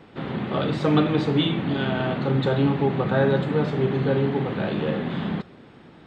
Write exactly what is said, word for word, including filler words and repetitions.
इस संबंध में सभी कर्मचारियों को बताया जा चुका है, सभी अधिकारियों को बताया गया है।